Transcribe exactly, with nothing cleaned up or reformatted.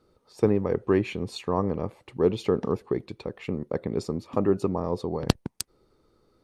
sending vibrations strong enough to register an earthquake detection mechanisms hundreds of miles away.